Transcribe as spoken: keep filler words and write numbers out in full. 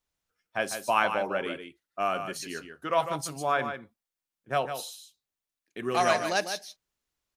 has, has five, five already, already uh, this, uh, this year. year. Good, Good offensive, offensive line. line. It helps. It really All helps. All right, let's